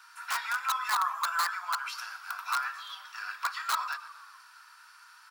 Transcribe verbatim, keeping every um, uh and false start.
Hey, you know you're a winner. You understand that, right? Yeah, but you know that